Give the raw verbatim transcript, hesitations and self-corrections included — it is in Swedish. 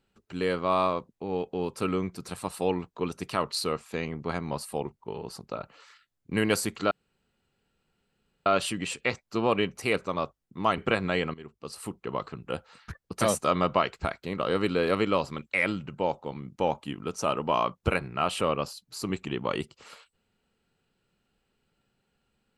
uppleva och, och ta lugnt och träffa folk och lite couchsurfing, bo hemma hos folk och sånt där. Nu när jag cyklar tjugohundratjugoett, då var det ett helt annat mind, bränna genom Europa så fort jag bara kunde och testa ja. med bikepacking då. Jag ville, jag ville ha som en eld bakom bakhjulet så här och bara bränna, köra så mycket det bara gick.